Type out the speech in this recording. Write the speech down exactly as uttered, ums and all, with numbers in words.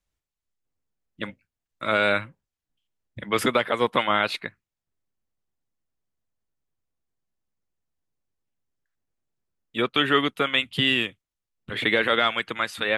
Em, é, em busca da casa automática. E outro jogo também que eu cheguei a jogar muito, mas foi